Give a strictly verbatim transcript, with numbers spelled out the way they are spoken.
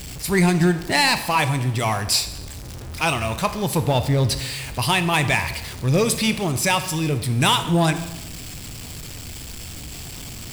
three hundred, eh, five hundred yards. I don't know, a couple of football fields behind my back, where those people in South Toledo do not want